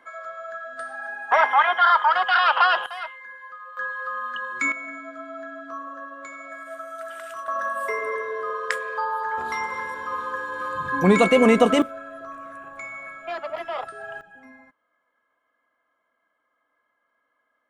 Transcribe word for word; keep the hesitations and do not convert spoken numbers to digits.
Phone terus, phone terus. Monitor tim, monitor tim.